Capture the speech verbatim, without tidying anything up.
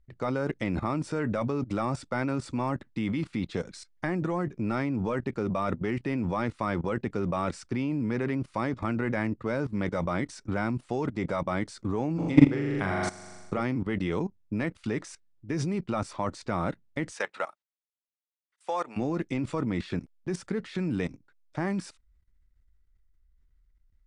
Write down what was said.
Color Enhancer Double Glass Panel Smart T V Features. Android nine Vertical Bar Built-in Wi-Fi Vertical Bar Screen Mirroring five hundred twelve megabytes RAM four gigabytes ROM Inbuilt apps Prime Video, Netflix, Disney Plus Hotstar, et cetera. For more information, description link. Thanks.